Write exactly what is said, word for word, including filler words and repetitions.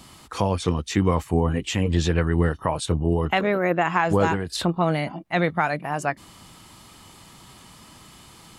cost on a two by four, and it changes it everywhere across the board. Everywhere that has Whether that it's, component, every product that has that.